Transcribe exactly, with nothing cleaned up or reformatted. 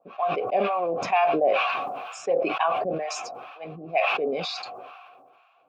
on the emerald tablet, said the alchemist when he had finished.